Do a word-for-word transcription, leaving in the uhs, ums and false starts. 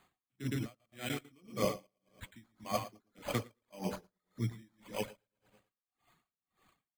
sind eine besonders maßlos geschöpft aus und sie sich auf